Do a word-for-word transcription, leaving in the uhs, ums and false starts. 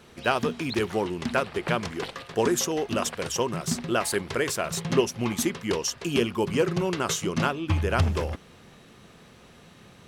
y de voluntad de cambio. Por eso las personas, las empresas, los municipios y el gobierno nacional liderando.